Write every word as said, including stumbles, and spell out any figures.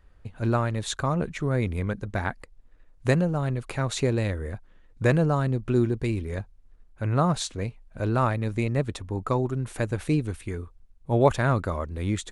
a line of scarlet geranium at the back, then a line of calceolaria, then a line of blue lobelia, and lastly a line of the inevitable golden feather feverfew, or what our gardener used to